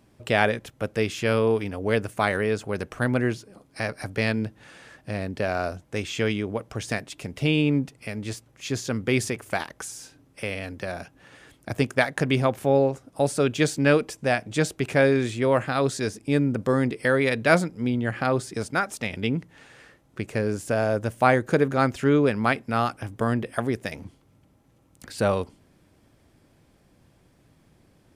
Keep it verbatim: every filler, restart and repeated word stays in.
look at it, but they show, you know, where the fire is, where the perimeters have, have been, and uh, they show you what percent contained, and just, just some basic facts. And uh, I think that could be helpful. Also, just note that just because your house is in the burned area doesn't mean your house is not standing, because uh, the fire could have gone through and might not have burned everything. So